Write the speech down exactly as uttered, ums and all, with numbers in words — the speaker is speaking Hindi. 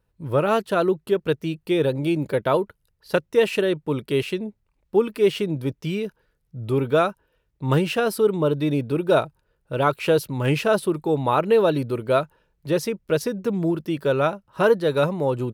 वराह चालुक्य प्रतीक के रंगीन कटआउट, सत्यश्रय पुलकेशिन, पुलकेशिन द्वितीय, दुर्गा, महिषासुरमर्दिनी दुर्गा, राक्षस महिषासुर को मारने वाली दुर्गा जैसी प्रसिद्ध मूर्तिकला हर जगह मौजूद